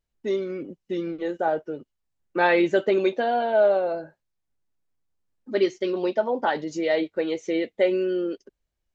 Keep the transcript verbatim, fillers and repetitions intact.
Sim, sim, exato. Mas eu tenho muita. Por isso, tenho muita vontade de ir aí conhecer. Tem.